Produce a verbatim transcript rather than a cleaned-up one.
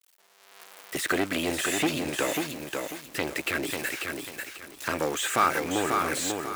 Det skulle bli en fin dag, tänkte kaninen. Han var hos farmor.